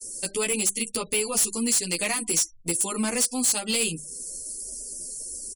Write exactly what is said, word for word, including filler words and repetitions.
actuar en estricto apego a su condición de garantes, de forma responsable e